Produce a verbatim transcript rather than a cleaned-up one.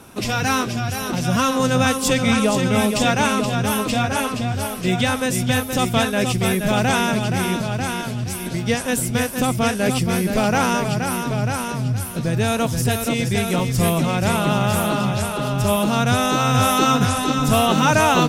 کرم از همون بچگی یا نوکرم میگم اسمت تا فلک میپرم میگه اسمت تا فلک میپرم بده رخصتی بیام تا حرم تا حرم تا حرم